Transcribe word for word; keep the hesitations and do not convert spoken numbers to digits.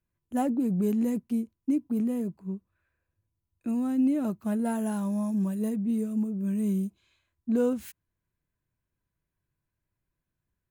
lágbègbè Lẹ́kì nípìnlẹ̀ Èkó. Wọ́n ní ọ̀kan lára àwọn mọ̀lẹ́bí ọmọbìnrin yìí ló